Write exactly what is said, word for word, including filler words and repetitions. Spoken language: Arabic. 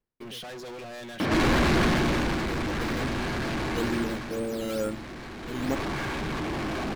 مش عايز اقولها يعني عشان ال- الم-